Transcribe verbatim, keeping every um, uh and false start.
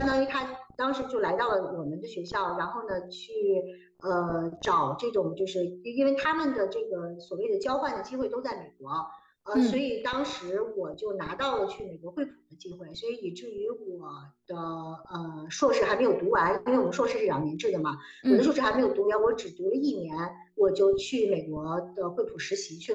当于他当时就来到了我们的学校，然后呢去呃找这种，就是因为他们的这个所谓的交换的机会都在美国，呃、嗯，所以当时我就拿到了去美国惠普的机会，所以以至于我的呃硕士还没有读完，因为我们硕士是两年制的嘛，我的硕士还没有读完，我只读了一年，我就去美国的惠普实习去